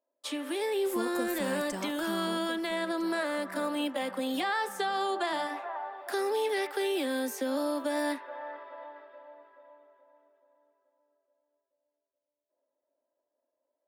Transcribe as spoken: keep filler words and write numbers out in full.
You really wanna do, never mind. Call me back when you're sober. Call me back when you're sober.